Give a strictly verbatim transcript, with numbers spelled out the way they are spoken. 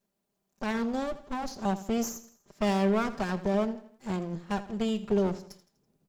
Towner Post Office, Farrer Garden and Hartley Grove.